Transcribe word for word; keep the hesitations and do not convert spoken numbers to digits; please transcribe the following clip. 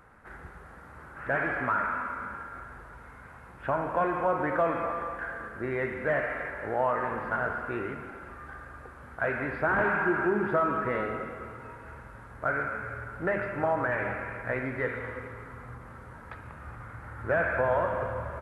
That is mind. Sankalpa vikalpa, the exact word in Sanskrit. I decide to do something, but next moment I reject it. Therefore,